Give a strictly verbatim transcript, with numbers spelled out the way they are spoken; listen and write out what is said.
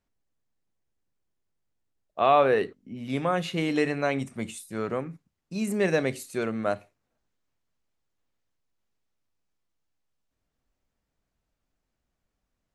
Abi liman şehirlerinden gitmek istiyorum. İzmir demek istiyorum ben.